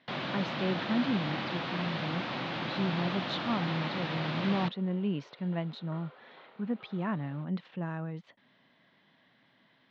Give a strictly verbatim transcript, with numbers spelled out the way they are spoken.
I stayed twenty minutes with Linda. She has a charming little room, not in the least conventional, with a piano and flowers.